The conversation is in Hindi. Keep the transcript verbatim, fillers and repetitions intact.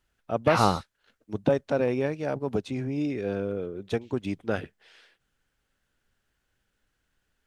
अब बस हाँ। मुद्दा इतना रह गया है कि आपको बची हुई अ, जंग को जीतना है।